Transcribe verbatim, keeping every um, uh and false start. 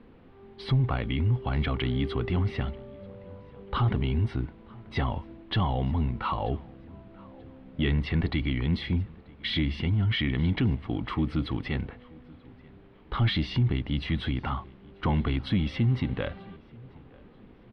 松柏林环绕着一座雕像，它的名字叫赵孟陶。眼前的这个园区是咸阳市人民政府出资组建的，它是西北地区最大、装备最先进的